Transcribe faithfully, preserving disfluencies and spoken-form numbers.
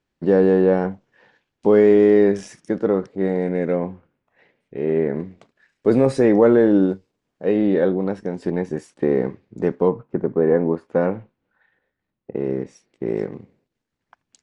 Ya, ya, ya. Pues, ¿qué otro género? Em, pues no sé, igual el, hay algunas canciones este, de pop que te podrían gustar. Este,